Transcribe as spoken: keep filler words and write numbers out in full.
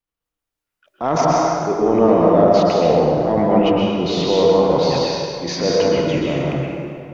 Ask the owner of that store how much the sword cost, he said to his driver.